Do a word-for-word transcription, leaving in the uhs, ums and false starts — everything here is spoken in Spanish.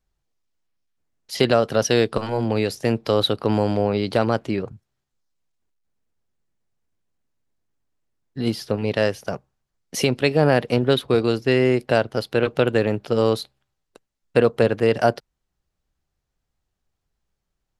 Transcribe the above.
Sí, la otra se ve como muy ostentoso, como muy llamativo. Listo, mira esta. Siempre ganar en los juegos de cartas, pero perder en todos, pero perder a